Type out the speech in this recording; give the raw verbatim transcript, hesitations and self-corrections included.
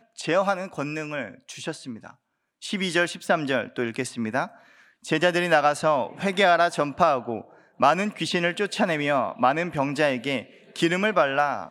제어하는 권능을 주셨습니다. 십이 절 십삼 절 또 읽겠습니다. 제자들이 나가서 회개하라 전파하고 많은 귀신을 쫓아내며 많은 병자에게 기름을 발라